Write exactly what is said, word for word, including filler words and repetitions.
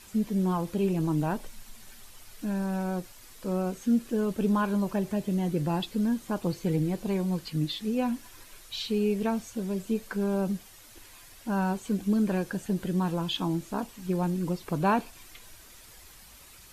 sunt în al treilea mandat. Sunt primar în localitatea mea de Baștină, satul Selimet, raionul Cimișlia, și vreau să vă zic că sunt mândră că sunt primar la așa un sat de oameni gospodari.